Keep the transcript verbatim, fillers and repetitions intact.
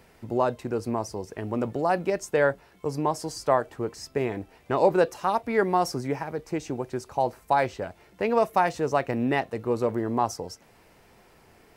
blood to those muscles. And when the blood gets there, those muscles start to expand. Now over the top of your muscles, you have a tissue which is called fascia. Think of a fascia as like a net that goes over your muscles.